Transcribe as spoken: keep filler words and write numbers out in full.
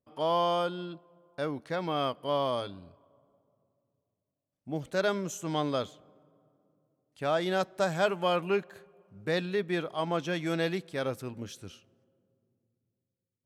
قال ev kema قال. Muhterem Müslümanlar, kainatta her varlık belli bir amaca yönelik yaratılmıştır.